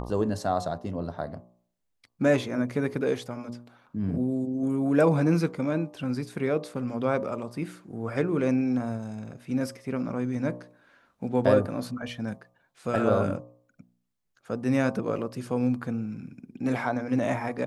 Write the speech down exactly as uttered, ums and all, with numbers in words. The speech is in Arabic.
زودنا ساعة ساعتين ولا حاجة. ماشي، انا كده كده قشطة عامة. امم. و- ولو هننزل كمان ترانزيت في الرياض فالموضوع هيبقى لطيف وحلو، لان آه، في ناس كتيرة من قرايبي هناك، وبابايا حلو. كان اصلا عايش هناك. ف حلو أوي. فالدنيا هتبقى لطيفة، وممكن نلحق نعمل لنا اي حاجة.